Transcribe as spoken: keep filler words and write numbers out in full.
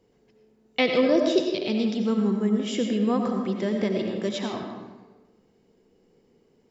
An older kid at any given moment should be more competent than a younger child.